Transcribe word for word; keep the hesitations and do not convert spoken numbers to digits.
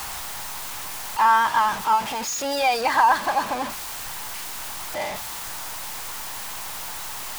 啊啊 ，OK， C 也有，对。